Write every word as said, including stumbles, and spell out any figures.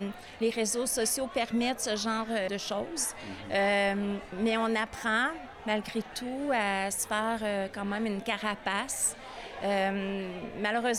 Les réseaux sociaux permettent ce genre de choses, euh, mais on apprend malgré tout à se faire euh, quand même une carapace. Euh, malheureusement,